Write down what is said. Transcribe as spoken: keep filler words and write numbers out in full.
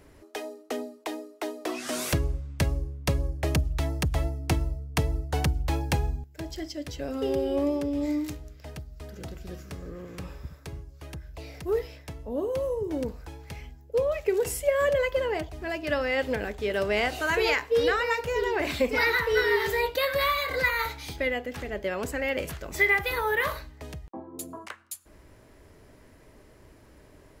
짜자자잔. Uy, oh, uy, qué emoción. No la quiero ver, no la quiero ver, no la quiero ver todavía. No la quiero ver. Vamos, hay que verla. Espérate, espérate, vamos a leer esto. ¿Será de oro?